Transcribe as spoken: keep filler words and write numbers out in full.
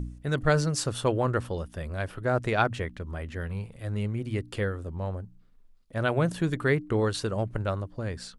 In the presence of so wonderful a thing, I forgot the object of my journey and the immediate care of the moment, and I went through the great doors that opened on the place.